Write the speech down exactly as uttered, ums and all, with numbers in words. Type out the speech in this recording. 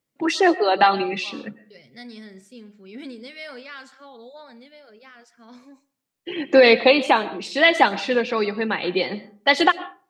不适合当律师。对，那你很幸福，因为你那边有亚超，我都忘了你那边有亚超。对，可以想实在想吃的时候也会买一点，但是大